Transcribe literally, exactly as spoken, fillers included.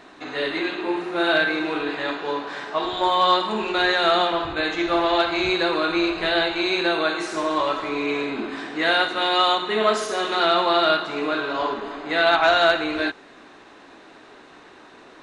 للكفار ملحق. اللهم يا رب جبرائيل وميكائيل وإسرافيل يا فاطر السماوات والأرض يا عالم